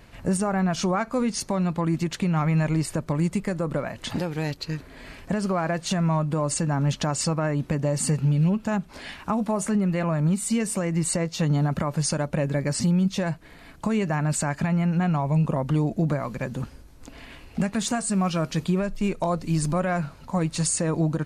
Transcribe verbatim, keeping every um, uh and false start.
Zorana Šuvaković, spoljnopolitički novinar lista Politika. Dobro večer. Dobro večer. Razgovarat ćemo do sedamnaest časova i pedeset minuta, a u poslednjem delu emisije sledi sećanje na profesora Predraga Simića, koji je danas sahranjen na Novom groblju u Beogradu. Dakle, šta se može očekivati od izbora koji će se u Grčkoj